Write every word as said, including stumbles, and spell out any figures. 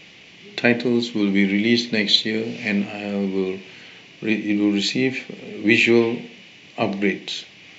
titles will be released next year, and I will re it will receive visual upgrades.